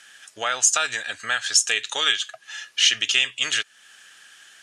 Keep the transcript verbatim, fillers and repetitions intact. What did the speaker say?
While studying at Memphis State College, she became interested